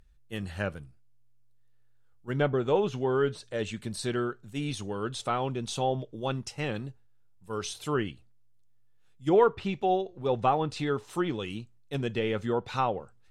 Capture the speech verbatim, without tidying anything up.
in heaven. Remember those words as you consider these words found in Psalm one ten, verse three. Your people will volunteer freely in the day of your power.